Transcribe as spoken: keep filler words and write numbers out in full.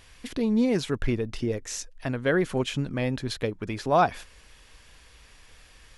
Fifteen years, repeated T X, and a very fortunate man to escape with his life.